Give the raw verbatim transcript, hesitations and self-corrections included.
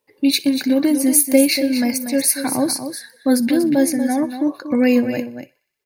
which included the station master's house, was built by the Norfolk Railway.